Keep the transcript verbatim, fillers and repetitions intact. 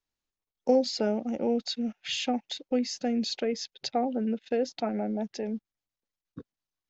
Also, I oughta shot Oystein Stray Spetalen the first time I met him.